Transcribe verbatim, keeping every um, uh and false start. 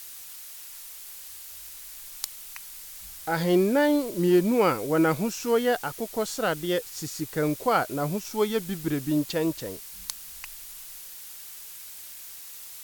Ahennan mienu a wɔn ahosuo yɛ akokɔ sradeɛ sisi kanko a n'ahosuo yɛ bibire bi nkyɛnkyɛn.